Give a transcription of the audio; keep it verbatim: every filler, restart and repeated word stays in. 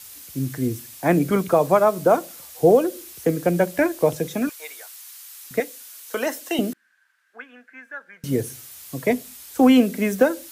increase, and it will cover up the whole semiconductor cross-sectional area. Okay, so let's think we increase the V G S. Okay, so we increase the